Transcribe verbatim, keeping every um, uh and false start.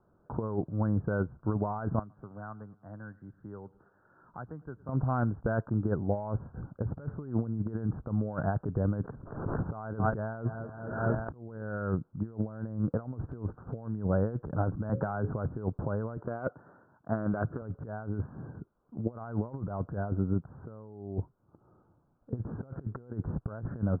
quote when he says relies on surrounding energy fields. I think that sometimes that can get lost, especially when you get into the more academic side of jazz, jazz where you're learning, it almost feels formulaic, and I've met guys who I feel play like that, and I feel like jazz is, what I love about jazz is it's so, it's such a good expression of